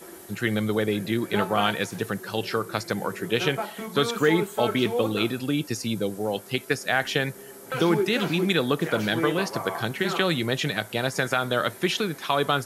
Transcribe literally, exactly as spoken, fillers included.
and treating them the way they do in Iran as a different culture, custom, or tradition. So it's great, albeit belatedly, to see the world take this action. Though it did lead me to look at the member list of the countries, Joe. You mentioned Afghanistan's on there. Officially, the Taliban's